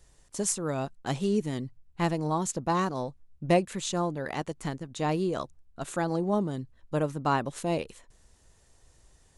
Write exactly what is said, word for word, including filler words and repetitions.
Sisera, a heathen, having lost a battle, begged for shelter at the tent of Jael, a friendly woman, but of the Bible faith.